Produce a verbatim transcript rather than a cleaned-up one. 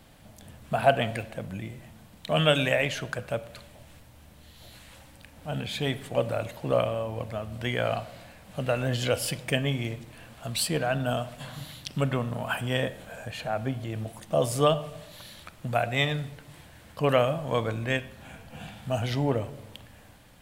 ما حدا كتب لي، وأنا اللي عيشه كتبته. أنا شايف وضع القرى، وضع الضياع، وضع الهجرة السكانية، عم يصير عنا مدن وأحياء شعبية مكتظة، وبعدين قرى وبلدات مهجورة.